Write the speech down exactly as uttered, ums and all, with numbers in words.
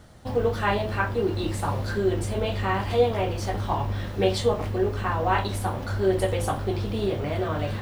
คุณลูกค้ายังพักอยู่อีกสองคืนใช่ไหมคะถ้ายังไงดิฉันขอ make sure กับคุณลูกค้าว่าอีกสองคืนจะเป็นสองคืนที่ดีอย่างแน่นอนเลยค่ะ